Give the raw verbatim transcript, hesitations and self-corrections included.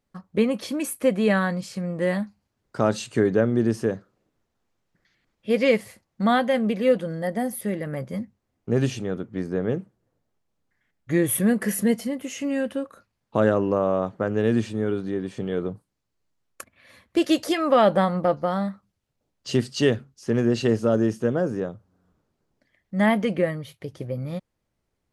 Beni kim istedi yani şimdi? Karşı köyden birisi. Herif, madem biliyordun neden söylemedin? Ne düşünüyorduk biz demin? Gülsüm'ün kısmetini düşünüyorduk. Hay Allah, ben de ne düşünüyoruz diye düşünüyordum. Peki kim bu adam baba? Çiftçi, seni de şehzade istemez ya. Nerede görmüş peki beni?